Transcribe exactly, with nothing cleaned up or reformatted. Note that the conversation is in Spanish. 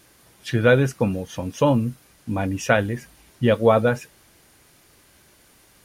Ciudades como Sonsón, Manizales y Aguadas